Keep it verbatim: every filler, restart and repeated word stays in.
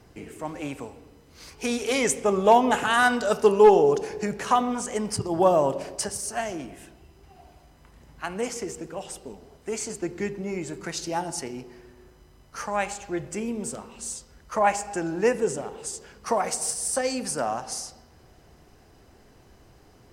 from evil. He is the long hand of the Lord who comes into the world to save. And this is the gospel. This is the good news of Christianity. Christ redeems us. Christ delivers us. Christ saves us.